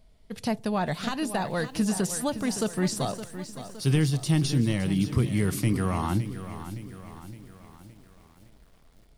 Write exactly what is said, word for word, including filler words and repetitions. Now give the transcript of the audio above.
to protect the water. How does that work? Because it's a slippery, slippery slope. So there's a tension there that you put your finger on.